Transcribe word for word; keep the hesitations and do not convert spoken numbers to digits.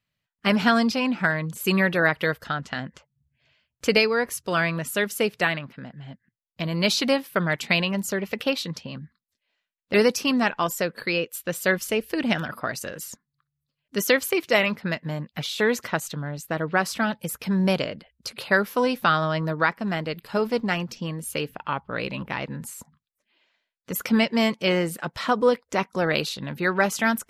I'm Helen Jane Hearn, Senior Director of Content. Today we're exploring the Serve Safe Dining Commitment, an initiative from our training and certification team. They're the team that also creates the Serve Safe Food Handler courses. The Serve Safe Dining Commitment assures customers that a restaurant is committed to carefully following the recommended COVID nineteen safe operating guidance. This commitment is a public declaration of your restaurant's